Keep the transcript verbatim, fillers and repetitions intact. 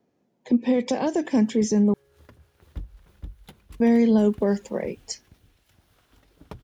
Compared to other countries in the world, very low birth rate.